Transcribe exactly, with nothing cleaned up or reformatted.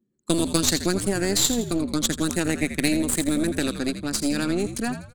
Como consecuencia de eso y como consecuencia de que creemos firmemente lo que dijo la señora ministra,